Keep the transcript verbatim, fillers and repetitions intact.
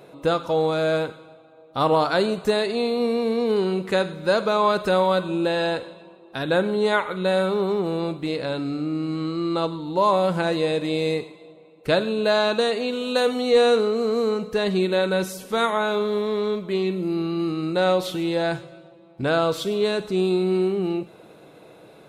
التقوى أرأيت إن كذب وتولى ألم يعلم بأن الله يرى كلا لئن لم ينته لنسفعا بالناصية ناصية